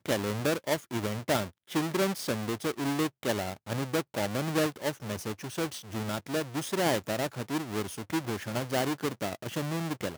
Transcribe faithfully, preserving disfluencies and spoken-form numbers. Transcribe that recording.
Calendar of इव्हेंटांत children's संडेचो उल्लेख केला आनी द कॉमनवेल्थ ऑफ मॅसेच्युसेट्स जूनांतल्या दुसऱ्या आयतारा खातीर वर्सुकी घोशणा जारी करता अशें नोंद केलां.